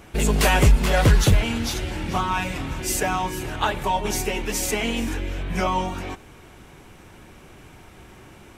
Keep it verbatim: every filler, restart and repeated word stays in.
So that it never changed myself, I've always stayed the same, no